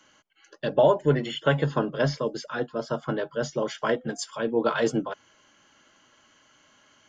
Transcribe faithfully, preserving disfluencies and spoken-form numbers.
Erbaut wurde die Strecke von Breslau bis Altwasser von der Breslau-Schweidnitz-Freiburger Eisenbahn.